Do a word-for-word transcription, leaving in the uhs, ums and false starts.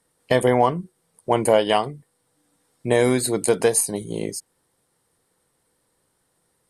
Everyone, when they're young, knows what their destiny is.